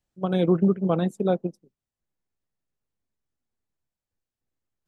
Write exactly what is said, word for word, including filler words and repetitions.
মানে routine routine বানাইছিল আর কিছু?